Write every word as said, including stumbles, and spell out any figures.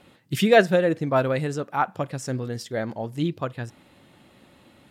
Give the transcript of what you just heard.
If you guys have heard anything, by the way, hit us up at Podcast Assemble on Instagram or the podcast